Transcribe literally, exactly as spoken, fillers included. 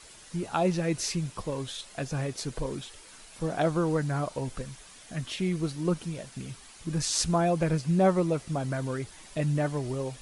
The eyes I had seen closed, as I had supposed, forever were now open, and she was looking at me with a smile that has never left my memory and never will.